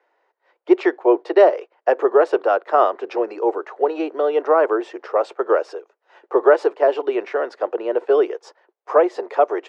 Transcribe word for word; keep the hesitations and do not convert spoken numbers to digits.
Get your quote today at Progressive dot com to join the over twenty-eight million drivers who trust Progressive. Progressive Casualty Insurance Company and Affiliates. Price and coverage